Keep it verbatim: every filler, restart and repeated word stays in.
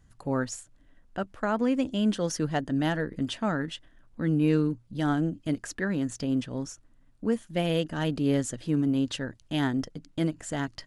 of course, but probably the angels who had the matter in charge were new, young, inexperienced angels with vague ideas of human nature and an inexact